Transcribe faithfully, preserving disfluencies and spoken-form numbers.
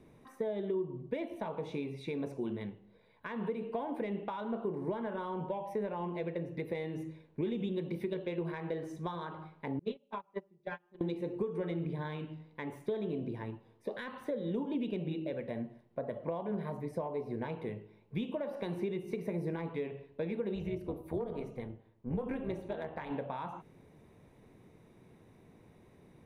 absolute bits out of Seamus Coleman. I'm very confident Palmer could run around, boxes around Everton's defense, really being a difficult player to handle, smart, and make passes to Jackson, who makes a good run in behind, and Sterling in behind. So absolutely we can beat Everton, but the problem has we saw against United. We could have conceded six against United, but we could have easily scored four against them. Mudryk missed a time to pass.